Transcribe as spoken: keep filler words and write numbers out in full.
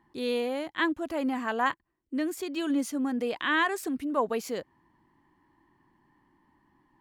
ए! आं फोथायनो हाला नों शेडिउलनि सोमोन्दै आरो सोंफिनबावबायसो!